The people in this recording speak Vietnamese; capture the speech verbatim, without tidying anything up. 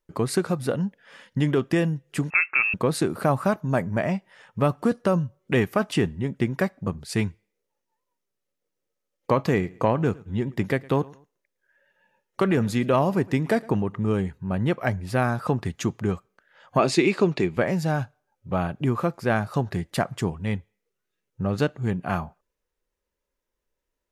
có sức hấp dẫn, nhưng đầu tiên chúng có sự khao khát mạnh mẽ và quyết tâm để phát triển những tính cách bẩm sinh. Có thể có được những tính cách tốt. Có điểm gì đó về tính cách của một người mà nhiếp ảnh gia không thể chụp được, họa sĩ không thể vẽ ra và điêu khắc gia không thể chạm trổ nên. Nó rất huyền ảo.